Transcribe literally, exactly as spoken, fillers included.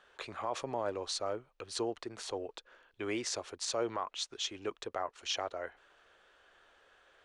Walking half a mile or so, absorbed in thought, Louise suffered so much that she looked about for Shadow.